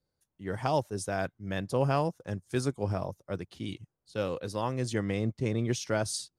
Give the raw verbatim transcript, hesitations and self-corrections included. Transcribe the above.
your health is that mental health and physical health are the key. So as long as you're maintaining your stress